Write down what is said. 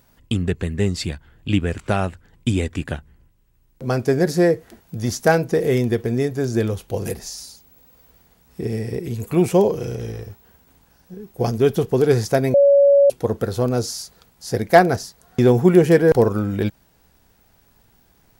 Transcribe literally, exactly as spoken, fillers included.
independencia, libertad y ética. Mantenerse distante e independientes de los poderes. Eh, incluso eh, cuando estos poderes están en por personas cercanas. Y don Julio Scherer, por el